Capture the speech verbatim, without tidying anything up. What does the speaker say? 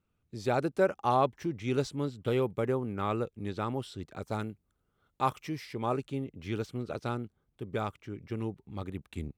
زِیٛادٕ تر آب چھُ جھیلس منٛز دۄیو بڑٮ۪و نالہٕ نظامو سۭتۍ اژان، اکھ چھُ شمالہٕ کِنۍ جھیلس منٛز اژان تہٕ بیٛاکھ چھُ جنوب مغرب کِنۍ۔